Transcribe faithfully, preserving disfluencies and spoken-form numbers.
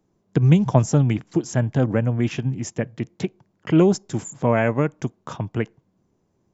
The main concern with food centre renovation is that they take close to forever to complete